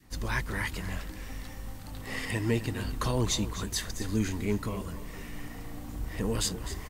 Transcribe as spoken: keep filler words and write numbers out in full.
It's Blackrack and, uh, and making a calling sequence with the illusion game call, and it wasn't